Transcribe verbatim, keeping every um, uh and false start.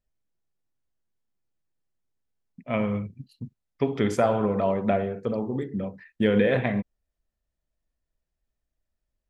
Ờ, thuốc trừ sâu rồi đòi đầy tôi đâu có biết đâu, giờ để hàng